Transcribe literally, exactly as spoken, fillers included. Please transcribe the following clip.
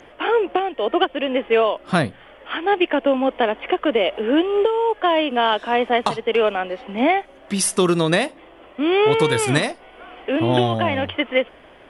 パンパンと音がするんですよ。はい。花火かと思ったら近くで運動会が開催されているようなんですね。ピストルのね、音ですね。運動会の季節です。